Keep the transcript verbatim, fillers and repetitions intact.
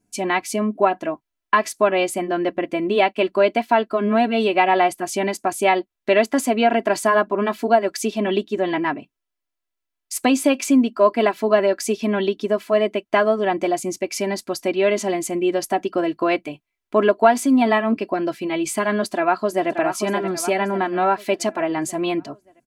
Axiom cuatro. Axpor es en donde pretendía que el cohete Falcon nueve llegara a la estación espacial, pero esta se vio retrasada por una fuga de oxígeno líquido en la nave. SpaceX indicó que la fuga de oxígeno líquido fue detectado durante las inspecciones posteriores al encendido estático del cohete, por lo cual señalaron que cuando finalizaran los trabajos de reparación anunciaran una nueva fecha para el lanzamiento.